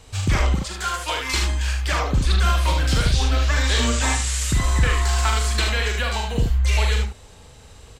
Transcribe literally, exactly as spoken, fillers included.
Girl, what you done for me? Girl, what you done for me? Hey, I'm a senior, you're my mom.